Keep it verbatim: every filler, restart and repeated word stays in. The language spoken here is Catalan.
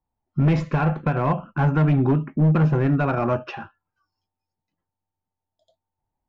Més tard, però, ha esdevingut un precedent de la Garrotxa.